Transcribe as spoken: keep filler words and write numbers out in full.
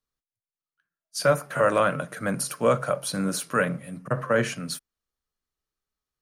South Carolina commenced workups in the spring in preparations for